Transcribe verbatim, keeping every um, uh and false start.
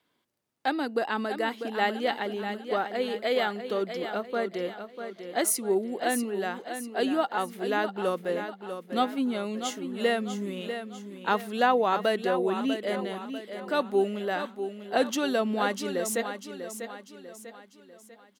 Emegbe ame gaxi la lia alilekpoa eye eya ŋutɔ ɖu eƒe ɖe. Esi wòwu enu la, eyɔ avu la gblɔ be, nɔvinye ŋutsu, lém nyuie. Avu la wɔ abe ɖe wòli ene, ke boŋ la, edzo le mɔa dzi le se